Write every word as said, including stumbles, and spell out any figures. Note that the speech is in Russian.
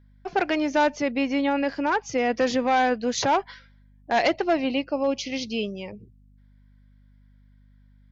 Организации Объединенных Наций — это живая душа этого великого учреждения.